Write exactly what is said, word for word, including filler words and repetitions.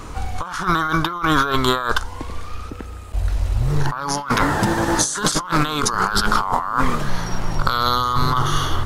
I didn't even do anything yet. I wonder, since my neighbor has a car, um,